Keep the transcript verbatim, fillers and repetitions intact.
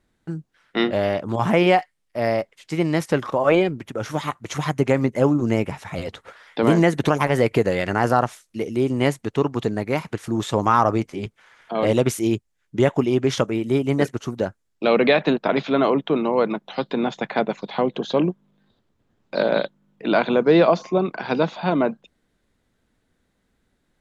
مم. آه، مهيأ. آه، تبتدي الناس تلقائيا بتبقى شوف ح- بتشوف حد جامد قوي وناجح في حياته. ليه تمام. الناس بتروح لحاجه زي كده؟ يعني انا عايز اعرف ليه ليه الناس بتربط النجاح بالفلوس. هو معاه عربيه ايه؟ آه، هقول لك. لابس ايه؟ بياكل ايه؟ بيشرب ايه؟ ليه ليه الناس بتشوف ده؟ لو رجعت للتعريف اللي انا قلته، ان هو انك تحط لنفسك هدف وتحاول توصل له. آه الاغلبيه اصلا هدفها مادي.